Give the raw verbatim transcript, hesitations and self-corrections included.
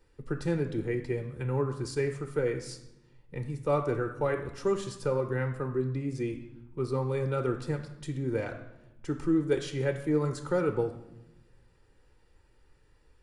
pretended to hate him in order to save her face, and he thought that her quite atrocious telegram from Brindisi was only another attempt to do that, to prove that she had feelings credible.